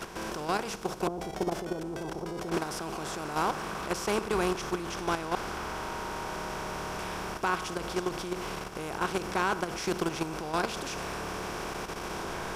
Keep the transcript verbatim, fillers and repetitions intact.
portanto, se materializam por determinação constitucional, é sempre o ente político maior, parte daquilo que é, arrecada a título de impostos,